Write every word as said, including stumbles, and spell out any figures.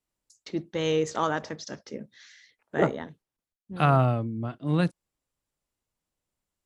toothpaste, all that type of stuff too. But yeah. Um, let's